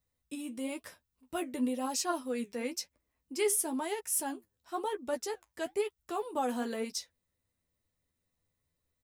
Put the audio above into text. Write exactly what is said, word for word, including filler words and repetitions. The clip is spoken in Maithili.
ई देखि बड्ड निराशा होइत अछि जे समयक सङ्ग हमर बचत कतेक कम बढ़ल अछि।